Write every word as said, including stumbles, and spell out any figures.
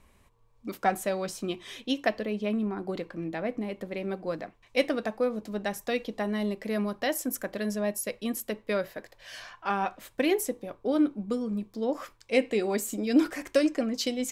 в конце осени, и которые я не могу рекомендовать на это время года. Это вот такой вот водостойкий тональный крем от Essence, который называется Insta Perfect. А, в принципе, он был неплох этой осенью, но как только начались